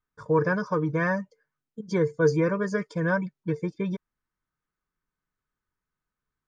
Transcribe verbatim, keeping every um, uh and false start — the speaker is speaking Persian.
خوردن و خوابیدن؟ این جلف‌بازی‌ها رو بذار کنار، به فکر یه